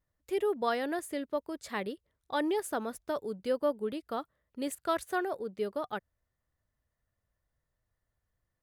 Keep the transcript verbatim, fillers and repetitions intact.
ଏଥିରୁ ବୟନଶିଳ୍ପକୁ ଛାଡ଼ି ଅନ୍ୟ ସମସ୍ତ ଉଦ୍ୟୋଗଗୁଡ଼ିକ ନିଷ୍କର୍ଷଣ ଉଦ୍ୟୋଗ ଅଟେ ।